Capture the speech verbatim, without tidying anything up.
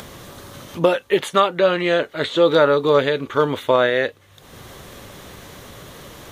But it's not done yet. I still gotta go ahead and permafy it.